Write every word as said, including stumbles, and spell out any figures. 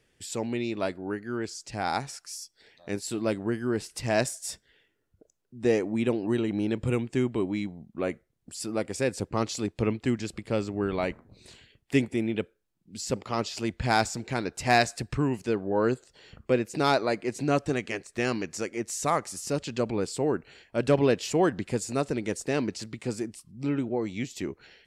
so many like rigorous tasks and so like rigorous tests that we don't really mean to put them through, but we like, so like I said, subconsciously put them through just because we're like think they need to subconsciously pass some kind of test to prove their worth. But it's not like it's nothing against them. It's like it sucks. It's such a double-edged sword, a double-edged sword because it's nothing against them. It's just because it's literally what we're used to.